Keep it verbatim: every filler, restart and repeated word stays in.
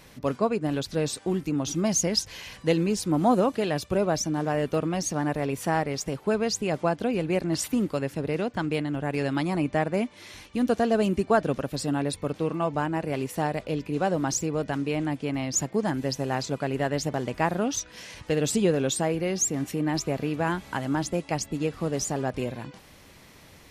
por COVID en los tres últimos meses, del mismo modo que las pruebas en Alba de Tormes se van a realizar este jueves, día cuatro, y el viernes cinco de febrero, también en horario de mañana y tarde, y un total de veinticuatro profesionales por turno van a realizar el cribado masivo también a quienes acudan desde las localidades de Valdecarros, Pedrosillo de los Aires y Encinas de Arriba, además de Castillejo de Salvatierra.